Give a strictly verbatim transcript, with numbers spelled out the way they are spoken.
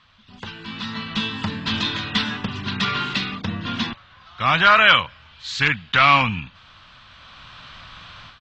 कहाँ जा रहे हो? Sit down.